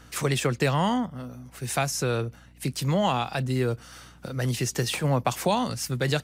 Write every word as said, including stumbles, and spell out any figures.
Il faut aller sur le terrain. Euh, on fait face euh, effectivement à, à des euh, manifestations euh, parfois. Ça ne veut pas dire